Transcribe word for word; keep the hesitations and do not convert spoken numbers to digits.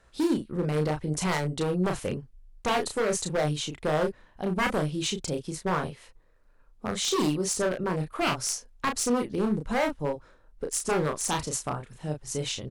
He remained up in town doing nothing, doubtful as to where he should go and whether he should take his wife, while she was still at Manor Cross, absolutely in the purple, but still not satisfied with her position.